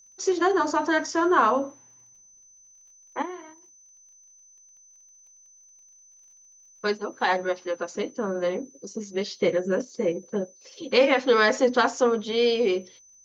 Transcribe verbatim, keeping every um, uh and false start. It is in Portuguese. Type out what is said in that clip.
Esses dois não, só tradicional. É. Pois não, cara, minha filha tá aceitando, né? Essas besteiras aceita. Ei, minha filha, mas a situação de